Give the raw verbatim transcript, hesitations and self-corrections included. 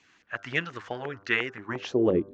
At the end of the following day, they reached the lake.